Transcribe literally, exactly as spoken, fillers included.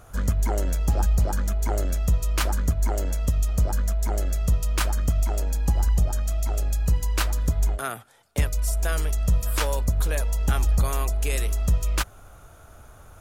Uh, empty stomach, full clip, I'm gon' get it.